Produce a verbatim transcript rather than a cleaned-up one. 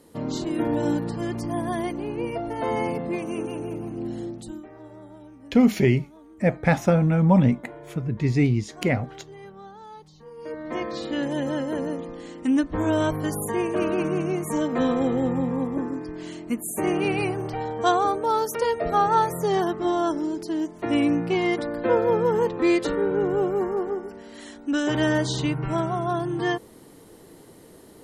Tofi è pathognomonic for the disease gout. In the prophecies of old, it seemed almost impossible to think it could be true. But as she pondered,